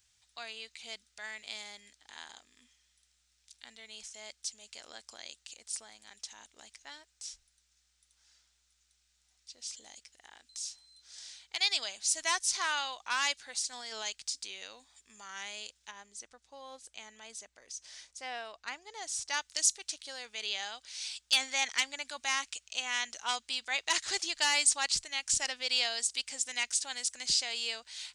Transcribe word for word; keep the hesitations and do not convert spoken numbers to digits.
or you could burn in um, underneath it to make it look like it's laying on top like that. Just like that. And anyway, so that's how I personally like to do my um, zipper pulls and my zippers. So I'm going to stop this particular video, and then I'm going to go back and I'll be right back with you guys. Watch the next set of videos, because the next one is going to show you